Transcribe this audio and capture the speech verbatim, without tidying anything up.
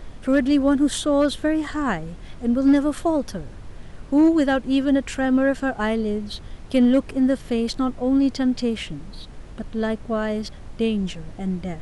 Forwardly one who soars very high and will never falter, who, without even a tremor of her eyelids, can look in the face not only temptations, but likewise danger and death.